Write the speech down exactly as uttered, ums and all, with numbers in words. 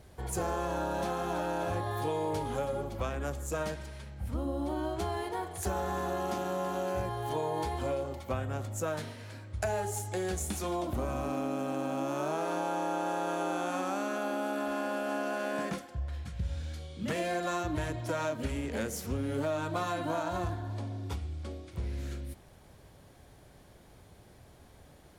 Zeit, frohe Weihnachtszeit, frohe Weihnachtszeit, frohe Weihnachtszeit, es ist soweit. Mehr Lametta, wie es früher mal war.